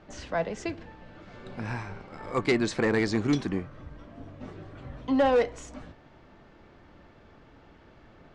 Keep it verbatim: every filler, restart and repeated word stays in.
It's Friday soup. Uh, Oké, okay, dus vrijdag is een groente nu. No, it's